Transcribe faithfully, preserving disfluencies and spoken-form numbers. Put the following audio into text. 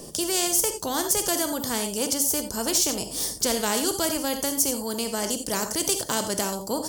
कि वे ऐसे कौन से कदम उठाएंगे जिससे भविष्य में जलवायु परिवर्तन से होने वाली प्राकृतिक आपदाओं को